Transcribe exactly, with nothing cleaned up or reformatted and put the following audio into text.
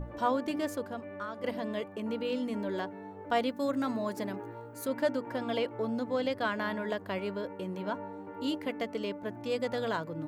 ഭൗതികസുഖം, ആഗ്രഹങ്ങൾ എന്നിവയിൽ നിന്നുള്ള പരിപൂർണ്ണ മോചനം, സുഖദുഃഖങ്ങളെ ഒന്നുപോലെ കാണാനുള്ള കഴിവ് എന്നിവ ഈ ഘട്ടത്തിലെ പ്രത്യേകതകളാകുന്നു.